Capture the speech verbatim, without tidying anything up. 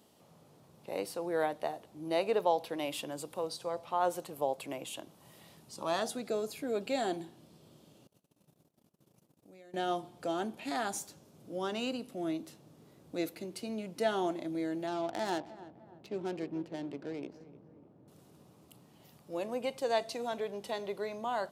Okay, so we're at that negative alternation as opposed to our positive alternation. So as we go through again, we are now gone past one eighty point. We have continued down, and we are now at two hundred ten degrees. When we get to that two hundred ten degree mark,